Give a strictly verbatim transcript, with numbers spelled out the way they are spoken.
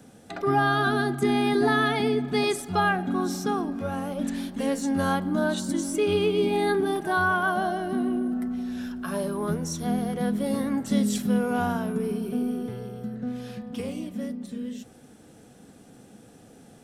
Broad daylight, they sparkle so bright. There's not much to see in the dark. I once had a vintage Ferrari, gave it to